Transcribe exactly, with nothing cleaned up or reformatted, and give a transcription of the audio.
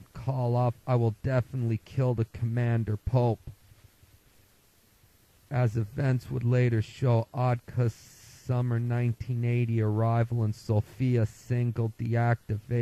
call off. I will definitely kill the Commander Pope. As events would later show, Odka's summer nineteen eighty arrival in Sofia signaled the activation